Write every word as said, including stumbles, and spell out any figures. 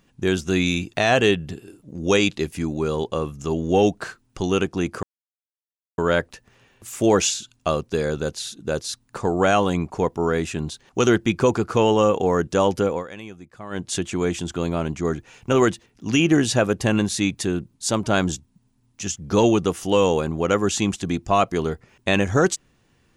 There's the added weight, if you will, of the woke, politically correct force out there that's that's corralling corporations, whether it be Coca-Cola or Delta or any of the current situations going on in Georgia. In other words, leaders have a tendency to sometimes just go with the flow and whatever seems to be popular, and it hurts